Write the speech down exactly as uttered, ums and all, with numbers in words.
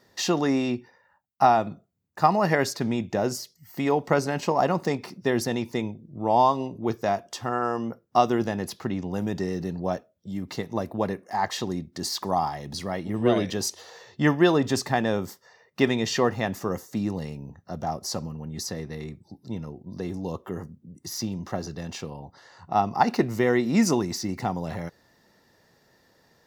Actually, um, Kamala Harris, to me, does feel presidential. I don't think there's anything wrong with that term other than it's pretty limited in what you can, like what it actually describes, right? You're really right. just, you're really just kind of giving a shorthand for a feeling about someone when you say they, you know, they look or seem presidential. Um, I could very easily see Kamala Harris